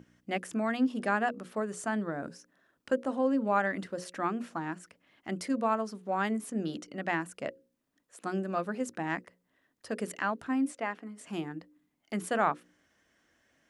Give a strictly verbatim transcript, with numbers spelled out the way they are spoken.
Next morning he got up before the sun rose, put the holy water into a strong flask, and two bottles of wine and some meat in a basket, slung them over his back, took his alpine staff in his hand, and set off.